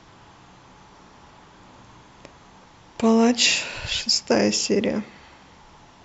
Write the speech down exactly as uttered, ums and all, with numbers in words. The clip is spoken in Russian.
палач шестая серия